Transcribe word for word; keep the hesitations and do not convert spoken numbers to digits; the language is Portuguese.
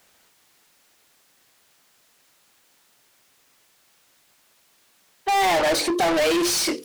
É, eu acho que talvez